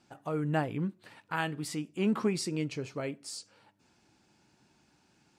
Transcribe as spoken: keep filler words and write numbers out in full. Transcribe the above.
own name, and we see increasing interest rates